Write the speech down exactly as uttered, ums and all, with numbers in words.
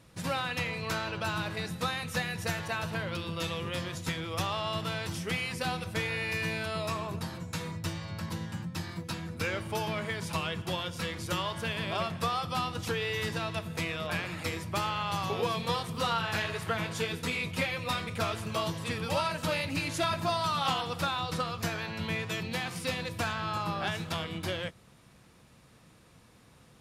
Running round about his plants and sent out her little rivers to all the trees of the field. Therefore his height was exalted above all the trees of the field, and his boughs were multiplied, and his branches became long, because the multitude of the waters when he shot forth. All the fowls of heaven made their nests in his boughs, and under